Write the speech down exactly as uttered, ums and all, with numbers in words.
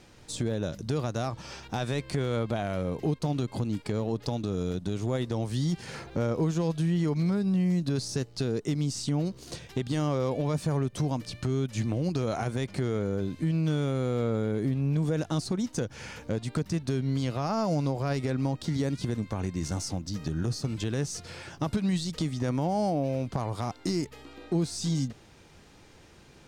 de Radar avec euh, bah, autant de chroniqueurs, autant de, de joie et d'envie. Euh, aujourd'hui, au menu de cette euh, émission, eh bien, euh, on va faire le tour un petit peu du monde avec euh, une, euh, une nouvelle insolite euh, du côté de Mira. On aura également Kylian qui va nous parler des incendies de Los Angeles. Un peu de musique évidemment. On parlera et aussi